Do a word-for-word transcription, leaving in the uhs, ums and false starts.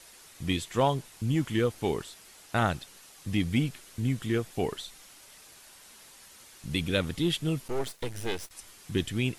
the strong nuclear force and the weak nuclear force. The gravitational force exists between